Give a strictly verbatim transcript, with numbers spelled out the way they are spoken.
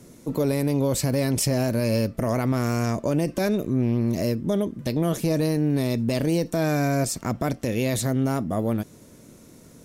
Lehenengo sarean zehar e, programa honetan, e, bueno, teknologiaren e, berrietaz aparte egia esan da, ba, bueno,